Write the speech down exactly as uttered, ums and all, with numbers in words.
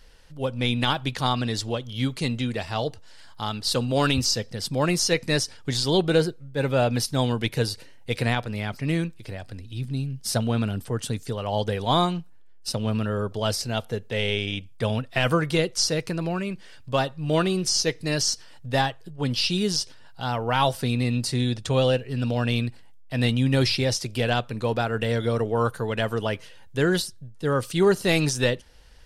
What may not be common is what you can do to help. Um, so morning sickness. Morning sickness, which is a little bit of, bit of a misnomer because it can happen in the afternoon. It can happen in the evening. Some women, unfortunately, feel it all day long. Some women are blessed enough that they don't ever get sick in the morning. But morning sickness, that when she's uh, ralphing into the toilet in the morning, and then you know she has to get up and go about her day or go to work or whatever, like there's there are fewer things that